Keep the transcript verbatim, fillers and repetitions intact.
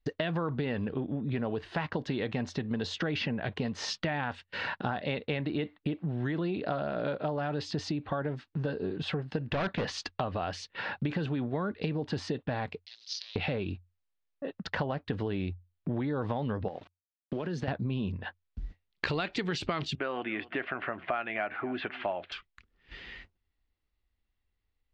ever been, you know, with faculty against administration, against staff, uh, and, and it it really uh, allowed us to see part of the sort of the darkest of us, because we weren't able to sit back and say, hey, collectively, we are vulnerable. What does that mean? Collective responsibility is different from finding out who's at fault.